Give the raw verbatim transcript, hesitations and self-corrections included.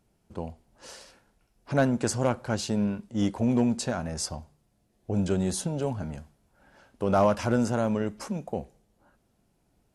또 하나님께서 허락하신 이 공동체 안에서 온전히 순종하며 또 나와 다른 사람을 품고